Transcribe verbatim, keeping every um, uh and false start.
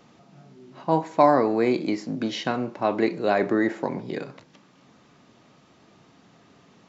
How Far away IS Bishan Public Library from here